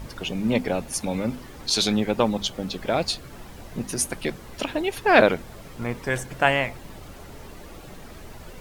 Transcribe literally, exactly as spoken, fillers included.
tylko że on nie gra w ten moment, szczerze nie wiadomo, czy będzie grać i to jest takie trochę nie fair. No i to jest pytanie,